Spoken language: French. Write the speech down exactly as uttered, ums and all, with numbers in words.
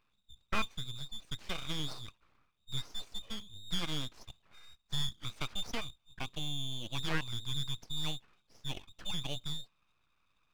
Un de ses objectifs, c'est de faire réagir, de susciter des réactions. Et ça fonctionne. Quand on regarde les données d'opinion sur tous les grands pays